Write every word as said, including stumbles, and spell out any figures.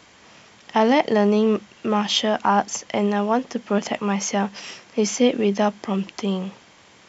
I Like learning martial arts and I want to protect myself he said without prompting